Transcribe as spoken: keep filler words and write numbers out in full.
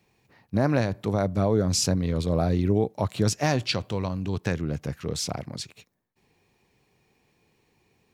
Nem lehet továbbá olyan személy az aláíró, aki az elcsatolandó területekről származik.